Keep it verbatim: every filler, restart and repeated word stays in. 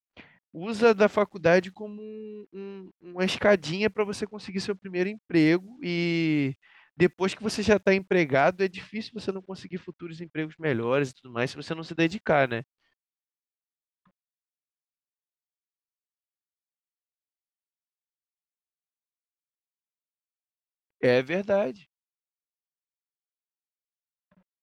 Usa da faculdade como um um uma escadinha para você conseguir seu primeiro emprego e depois que você já está empregado, é difícil você não conseguir futuros empregos melhores e tudo mais, se você não se dedicar, né. É verdade.